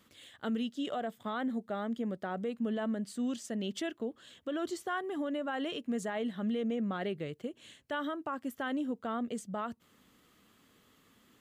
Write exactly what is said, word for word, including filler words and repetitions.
अमरीकी और अफगान हुकाम के मुताबिक मुल्ला मंसूर सनेचर को बलोचिस्तान में होने वाले एक मिसाइल हमले में मारे गए थे। ताहम पाकिस्तानी हुकाम इस बात